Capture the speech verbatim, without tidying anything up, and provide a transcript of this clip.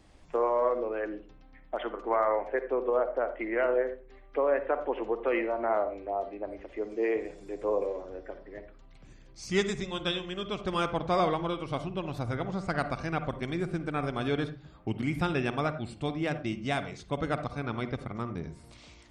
todo lo de la Supercopa de Baloncesto, todas estas actividades, todas estas, por supuesto, ayudan a la dinamización de, de todos los establecimientos. siete y cincuenta y un minutos, tema de portada, hablamos de otros asuntos. Nos acercamos hasta Cartagena porque medio centenar de mayores utilizan la llamada custodia de llaves. COPE Cartagena, Maite Fernández.